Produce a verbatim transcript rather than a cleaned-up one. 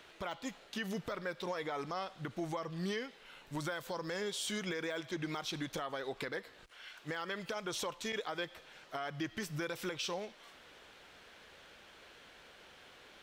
pratiques qui vous permettront également de pouvoir mieux vous informer sur les réalités du marché du travail au Québec, mais en même temps de sortir avec euh, des pistes de réflexion